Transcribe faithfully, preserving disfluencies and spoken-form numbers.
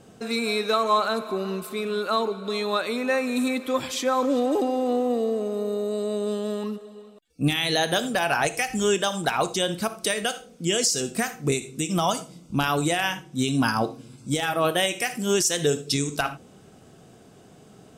الذي ذرأكم في الأرض وإليه تحشرون. Ngài là đấng đã rải các ngươi đông đảo trên khắp trái đất với sự khác biệt tiếng nói, màu da, diện mạo, và rồi đây các ngươi sẽ được triệu tập.